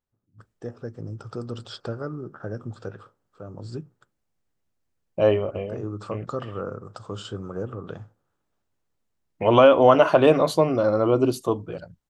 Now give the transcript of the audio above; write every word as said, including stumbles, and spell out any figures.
بتتيح لك ان انت تقدر تشتغل حاجات مختلفة. فاهم قصدي؟ ايوه انت ايه ايوه. بتفكر آه، تخش المجال ولا ايه؟ والله وانا حاليا اصلا انا بدرس طب يعني.